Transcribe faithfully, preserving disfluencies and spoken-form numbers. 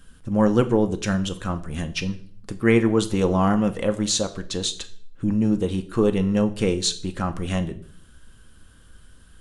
The more liberal the terms of comprehension, the greater was the alarm of every separatist who knew that he could in no case be comprehended.